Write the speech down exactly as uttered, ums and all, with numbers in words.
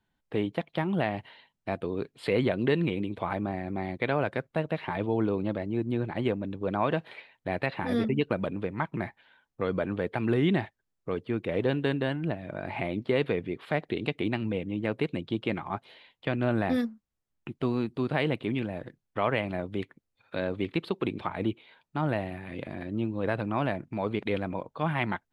thì chắc chắn là là tụi sẽ dẫn đến nghiện điện thoại, mà mà cái đó là cái tác tác hại vô lường nha bạn, như như nãy giờ mình vừa nói đó, là tác hại về thứ Ừ. nhất là bệnh về mắt nè, rồi bệnh về tâm lý nè, rồi chưa kể đến đến đến là hạn chế về việc phát triển các kỹ năng mềm như giao tiếp này kia kia nọ. Cho nên là Ừ. tôi tôi thấy là kiểu như là rõ ràng là việc ờ, việc tiếp xúc với điện thoại đi, nó là ờ, như người ta thường nói là mọi việc đều là một có hai mặt.